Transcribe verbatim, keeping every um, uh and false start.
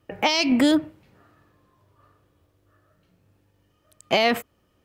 egg, F